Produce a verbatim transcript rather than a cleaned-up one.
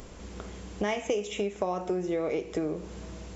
nine six three four two zero eight two